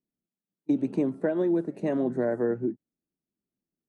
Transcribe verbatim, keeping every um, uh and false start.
He became friendly with a camel driver who